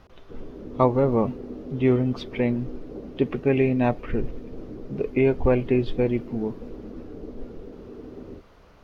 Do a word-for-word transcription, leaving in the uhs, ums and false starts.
However, during spring, typically in April, the air quality is very poor.